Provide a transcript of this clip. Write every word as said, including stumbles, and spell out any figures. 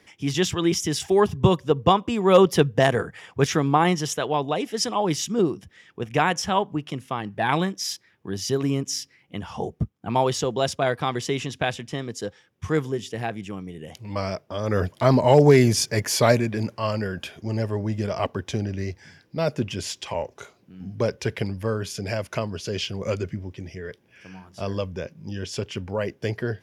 He's just released his fourth book, The Bumpy Road to Better, which reminds us that while life isn't always smooth, with God's help, we can find balance, resilience, and hope. I'm always so blessed by our conversations, Pastor Tim. It's a privilege to have you join me today. My honor. I'm always excited and honored whenever we get an opportunity, not to just talk, mm. but to converse and have conversation where other people can hear it. Come on, sir. I love that. You're such a bright thinker,